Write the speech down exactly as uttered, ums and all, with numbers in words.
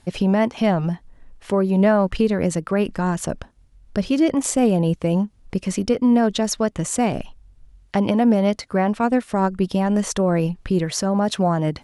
if he meant him, for you know Peter is a great gossip. But he didn't say anything, because he didn't know just what to say. And in a minute Grandfather Frog began the story Peter so much wanted.